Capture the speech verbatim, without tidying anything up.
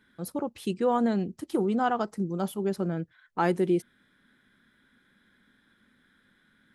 서로 비교하는, 특히 우리나라 같은 문화 속에서는 아이들이